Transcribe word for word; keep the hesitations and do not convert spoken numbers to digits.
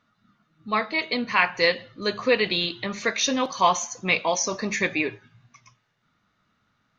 Market impacted, liquidity and frictional costs may also contribute.